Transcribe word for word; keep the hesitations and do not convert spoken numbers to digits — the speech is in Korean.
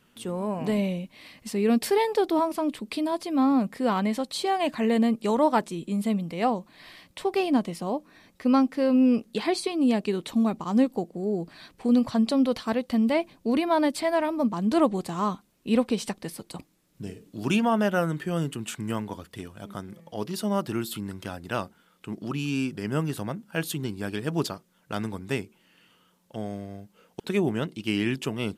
네. 그래서 이런 트렌드도 항상 좋긴 하지만 그 안에서 취향의 갈래는 여러 가지인 셈인데요. 초계인화돼서 그만큼 할 수 있는 이야기도 정말 많을 거고 보는 관점도 다를 텐데 우리만의 채널을 한번 만들어보자. 이렇게 시작됐었죠. 네, 우리맘에라는 표현이 좀 중요한 것 같아요. 약간 어디서나 들을 수 있는 게 아니라 좀 우리 네 명이서만 할 수 있는 이야기를 해보자라는 건데 어, 어떻게 보면 이게 일종의